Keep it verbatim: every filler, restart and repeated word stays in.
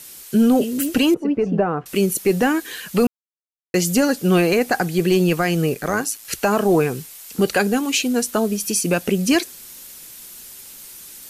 Ну, Или в принципе, уйти. да, в принципе, да. Вы можете сделать, но это объявление войны. Раз. Второе. Вот когда мужчина стал вести себя придирчиво,